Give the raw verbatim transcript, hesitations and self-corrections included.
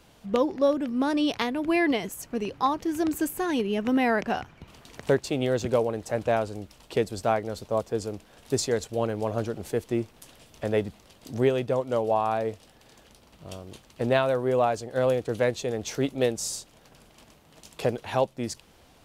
boatload of money and awareness for the Autism Society of America. thirteen years ago, one in ten thousand kids was diagnosed with autism. This year it's one in one hundred fifty, and they really don't know why. Um, and now they're realizing early intervention and treatments can help these